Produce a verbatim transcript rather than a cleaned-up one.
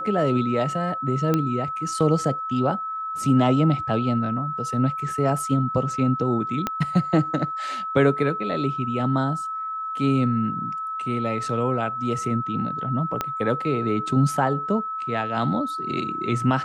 que la debilidad de esa, de esa habilidad es que solo se activa si nadie me está viendo, ¿no? Entonces no es que sea cien por ciento útil, pero creo que la elegiría más que, mm, que la de solo volar diez centímetros, ¿no? Porque creo que de hecho un salto que hagamos eh, es más